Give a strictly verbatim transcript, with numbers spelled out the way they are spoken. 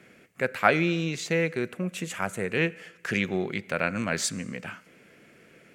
그러니까 다윗의 그 통치 자세를 그리고 있다라는 말씀입니다.